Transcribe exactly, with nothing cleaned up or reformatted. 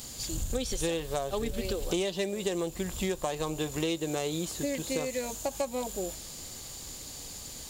Si. Oui, c'est ça. Ah oui, plutôt. Ouais. Et il n'y a jamais eu tellement de culture, par exemple de blé, de maïs, culture, ou tout ça? Pas, pas beaucoup.